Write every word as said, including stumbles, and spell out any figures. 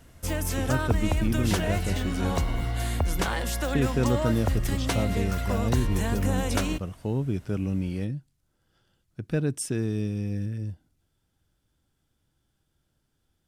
בת הבי כאילו ידעת שזה שיותר לא תניח את ראשך בידיי, ויותר לא נצעד ברחוב, ויותר לא נהיה. ופרץ